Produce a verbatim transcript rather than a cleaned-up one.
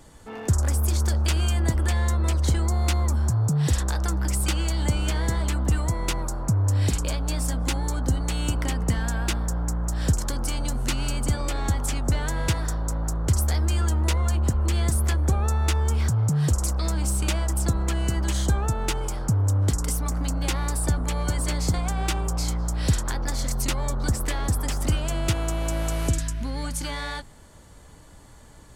Прости, что иногда молчу о том, как сильно я люблю. Я не забуду никогда. В тот день увидела тебя. Стой, милый мой, мне с тобой тепло и сердцем, и душой. Ты смог меня собой зажечь от наших теплых страстных встреч. Будь рядом.